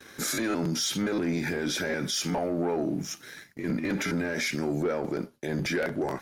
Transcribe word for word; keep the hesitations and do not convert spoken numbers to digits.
film, Smiley has had small roles in International Velvet and Jaguar.